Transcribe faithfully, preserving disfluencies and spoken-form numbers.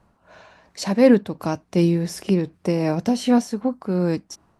喋るとかっていうスキルって、私はすごく